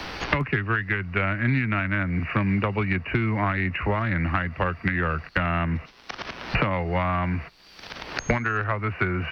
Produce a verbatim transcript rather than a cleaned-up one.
Okay, very good. Uh, N U nine N from W two I H Y in Hyde Park, New York. Um, so, um, wonder how this is.